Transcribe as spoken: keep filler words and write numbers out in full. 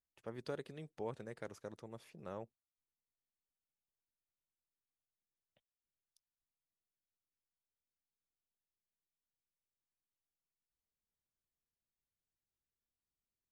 Tipo, a vitória aqui não importa, né, cara? Os caras estão na final.